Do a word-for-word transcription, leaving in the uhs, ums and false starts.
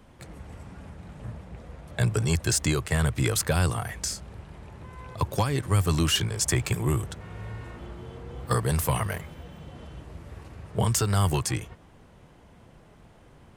And beneath the steel canopy of skylines, a quiet revolution is taking root. Urban farming. Once a novelty,